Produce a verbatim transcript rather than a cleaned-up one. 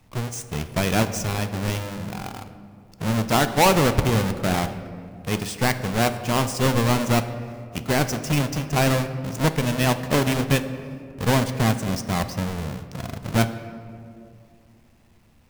Of course, they fight outside the ring. Uh, when the Dark Order appear in the crowd, they distract the ref. John Silver runs up. He grabs the T N T title. He's looking to nail Cody with it, but Orange Cassidy stops him. Uh, the ref